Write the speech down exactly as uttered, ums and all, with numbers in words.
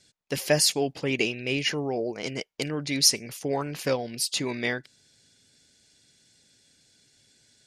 The festival played a major role in introducing foreign films to American